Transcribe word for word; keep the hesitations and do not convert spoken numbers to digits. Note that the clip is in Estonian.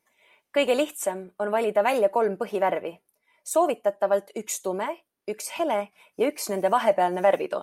Kõige lihtsam on valida välja kolm põhivärvi, soovitatavalt üks tume, üks hele ja üks nende vahepealne värvitoon.